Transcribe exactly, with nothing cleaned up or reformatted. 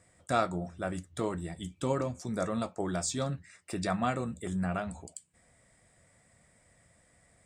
Tago, La Victoria y Toro fundaron la población que llamaron El Naranjo.